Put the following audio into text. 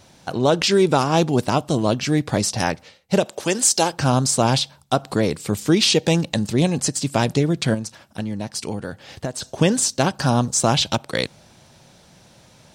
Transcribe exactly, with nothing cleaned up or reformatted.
Luxury vibe without the luxury price tag. Hit up quince.com slash upgrade for free shipping and three sixty-five day returns on your next order. That's quince.com slash upgrade.